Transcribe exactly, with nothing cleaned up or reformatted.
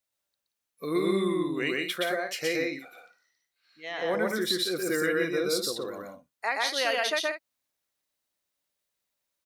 Ooh, eight-track tape. Yeah. I wonder if, if, if there are any of those still around. Actually, I checked